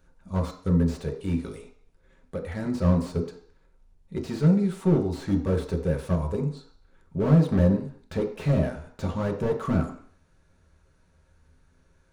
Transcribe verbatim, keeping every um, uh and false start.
asked the minister eagerly. But Hans answered, "It is only fools who boast of their farthings. Wise men take care to hide their crown."